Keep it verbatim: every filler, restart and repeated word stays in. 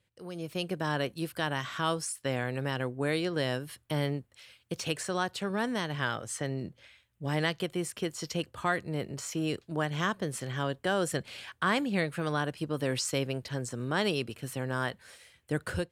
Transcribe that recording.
When you think about it, you've got a house there no matter where you live, and it takes a lot to run that house. And why not get these kids to take part in it and see what happens and how it goes? And I'm hearing from a lot of people they're saving tons of money because they're not, they're cook,